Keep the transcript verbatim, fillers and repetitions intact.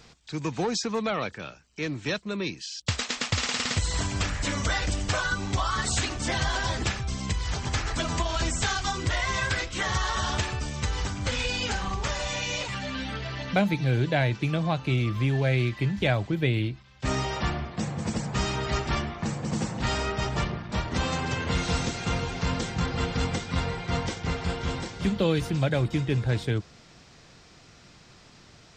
to the Voice of America in Vietnamese. Direct from Washington, the Voice of America, vê o a. Ban Việt ngữ Đài Tiếng nói Hoa Kỳ vê o a kính chào quý vị. Chúng tôi xin mở đầu chương trình thời sự